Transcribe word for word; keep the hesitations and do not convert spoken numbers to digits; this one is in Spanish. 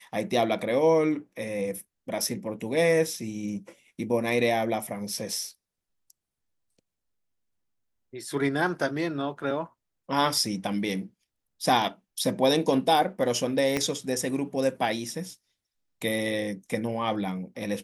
Haití habla creol, eh, Brasil portugués y, y Bonaire habla francés. Y Surinam también, ¿no? Creo. Ah, sí, también. O sea, se pueden contar, pero son de esos, de ese grupo de países que, que no hablan el español.